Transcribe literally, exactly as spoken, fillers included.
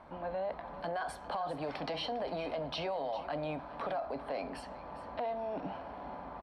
with it. And that's part of your tradition, that you endure and you put up with things? Um,